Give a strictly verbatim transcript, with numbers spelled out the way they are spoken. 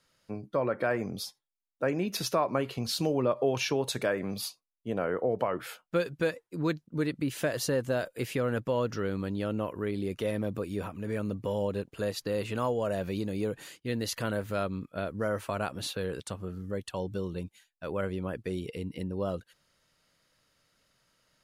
dollar games. They need to start making smaller or shorter games, you know, or both. But but would would it be fair to say that if you're in a boardroom and you're not really a gamer, but you happen to be on the board at PlayStation or whatever, you know, you're you're in this kind of um, uh, rarefied atmosphere at the top of a very tall building, uh, wherever you might be in, in the world.